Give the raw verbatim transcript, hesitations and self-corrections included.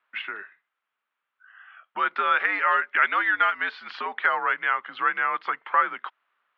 Sure. But, uh, hey, are, I know you're not missing SoCal right now, because right now it's, like, probably the